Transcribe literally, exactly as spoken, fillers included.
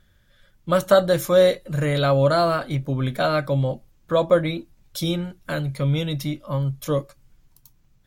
Más tarde fue reelaborada y publicada como Property, Kin and Community on Truck.